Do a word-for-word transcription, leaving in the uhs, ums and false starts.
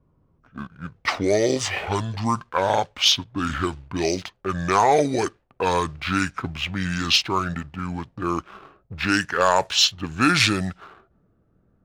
twelve hundred apps that they have built, and now what uh, Jacobs Media is starting to do with their Jake Apps division